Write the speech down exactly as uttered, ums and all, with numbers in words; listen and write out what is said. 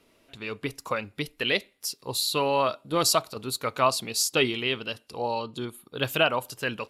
ved jo Bitcoin bitte litt, og så, du har jo sagt at du skal ikke ha så mye støy i livet ditt, og du refererer ofte til